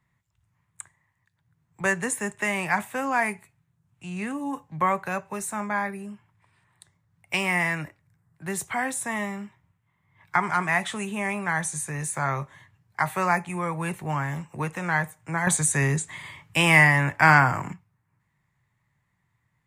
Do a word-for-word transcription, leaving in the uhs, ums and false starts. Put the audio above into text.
But this is the thing. I feel like you broke up with somebody and this person, I'm, I'm actually hearing narcissist. So I feel like you were with one, with a nar- narcissist. And um,